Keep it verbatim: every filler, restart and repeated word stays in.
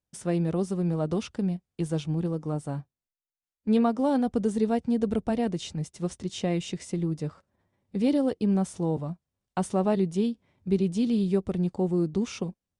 своими розовыми ладошками и зажмурила глаза. Не могла она подозревать недобропорядочность во встречающихся людях, верила им на слово, а слова людей бередили ее парниковую душу